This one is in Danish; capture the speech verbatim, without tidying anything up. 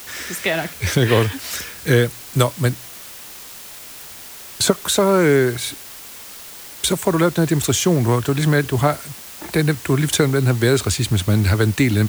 Det skal jeg nok. Det er godt. Øh, nå, men så, så, øh, så får du lavet den her demonstration, hvor du ligesom, du har, den, du har lige fortalt om den her hverdagsracisme, som man har været en del af den